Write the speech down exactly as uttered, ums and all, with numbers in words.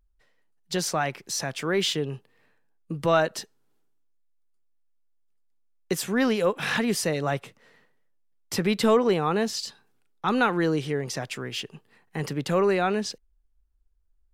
just like saturation, but it's really, how do you say, like, to be totally honest, I'm not really hearing saturation. And to be totally honest,